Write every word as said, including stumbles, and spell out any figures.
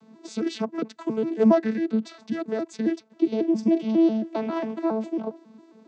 Also ich habe mit Kunden immer geredet, die haben mir erzählt, die reden es mir beim Einkaufen, ob